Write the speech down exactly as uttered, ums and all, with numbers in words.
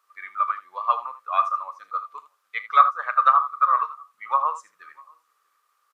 පිරිමි ළමයි විවාහ වුණොත් ආසන්න වශයෙන් ගත්තොත් එක් ලක්ෂ හැට දහසක් විතර අලුත් විවාහ සිද්ධ වෙනවා.